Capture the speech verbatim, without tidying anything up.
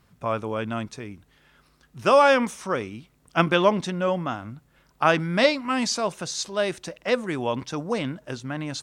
by the way, nineteen. Though I am free and belong to no man, I make myself a slave to everyone to win as many as